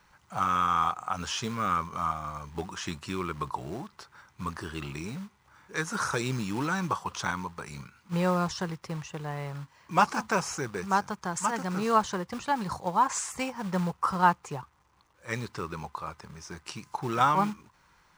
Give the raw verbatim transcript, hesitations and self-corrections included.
האנשים שהגיעו לבגרות מגרילים איזה חיים יהיו להם בחודשיים הבאים. מי יהיו השליטים שלהם? מה אתה תעשה בעצם? מה אתה תעשה? גם מי יהיו השליטים שלהם? לכאורה שיא הדמוקרטיה. אין יותר דמוקרטיה מזה, כי כולם...